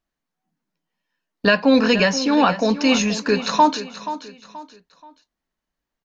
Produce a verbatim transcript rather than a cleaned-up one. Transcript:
La congrégation a compté jusque trente.